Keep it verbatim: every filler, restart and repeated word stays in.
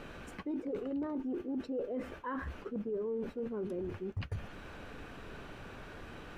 Bitte immer die U T F acht Kodierung zu verwenden.